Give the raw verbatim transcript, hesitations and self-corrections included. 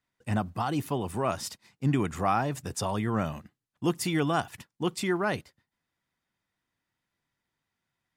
and a body full of rust into a drive that's all your own. Look to your left. Look to your right.